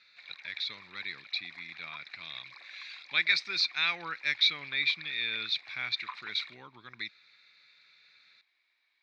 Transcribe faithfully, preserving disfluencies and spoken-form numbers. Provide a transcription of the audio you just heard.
at X Zone Radio T V dot com. My guest this hour, X Zone Nation, is Pastor Chris Ward. We're going to be